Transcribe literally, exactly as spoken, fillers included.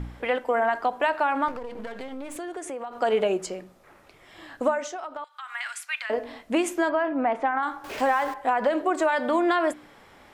Hospital કોરોનાના કપરા કાળમાં ગરીબ દર્દીઓની નિઃશુલ્ક સેવા કરી રહી છે. વર્ષો અગાઉ આ હોસ્પિટલ વિસનગર, મહેસાણા, થરાદ, રાધનપુર જેવા દૂરના